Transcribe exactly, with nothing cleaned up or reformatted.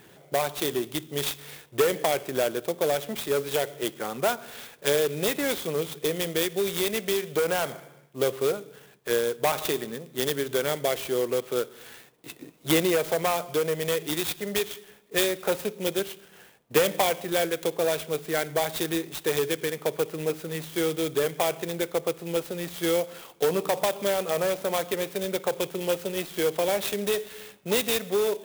Bahçeli gitmiş DEM partilerle tokalaşmış, yazacak ekranda. Ee, ne diyorsunuz Emin Bey, bu yeni bir dönem lafı, e, Bahçeli'nin yeni bir dönem başlıyor lafı, yeni yasama dönemine ilişkin bir e, kasıt mıdır? DEM partilerle tokalaşması, yani Bahçeli işte H D P'nin kapatılmasını istiyordu, DEM Parti'nin de kapatılmasını istiyor, onu kapatmayan Anayasa Mahkemesi'nin de kapatılmasını istiyor falan. Şimdi nedir bu